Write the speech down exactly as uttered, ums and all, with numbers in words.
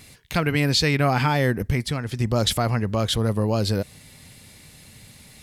come to me and say, you know, I hired, I paid two hundred fifty bucks, five hundred bucks, whatever it was.